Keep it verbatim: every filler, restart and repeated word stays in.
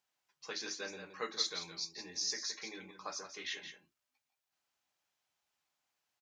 places them in the protostomes in his six-kingdom classification.